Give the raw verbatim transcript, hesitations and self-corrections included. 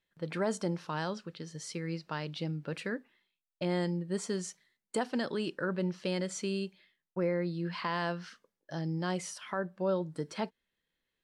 The Dresden Files, which is a series by Jim Butcher. And this is definitely urban fantasy where you have a nice hard-boiled detective